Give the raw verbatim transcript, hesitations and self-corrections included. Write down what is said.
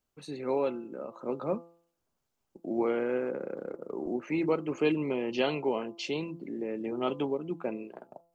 سكورسيزي هو اللي اخرجها. و... وفي برضو فيلم جانجو انشيند ليوناردو برضو كان